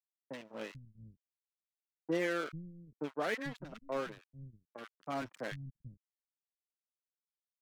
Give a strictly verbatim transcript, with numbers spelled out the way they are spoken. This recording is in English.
same way. They're the writers and artists are contract